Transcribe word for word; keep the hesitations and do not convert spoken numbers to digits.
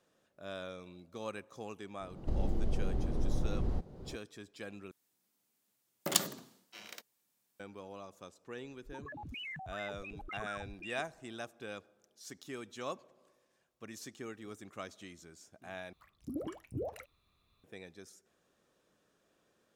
Um, God had called him out of the churches to serve churches generally. I remember all of us praying with him. Um, and yeah, he left a secure job, but his security was in Christ Jesus. And I think I just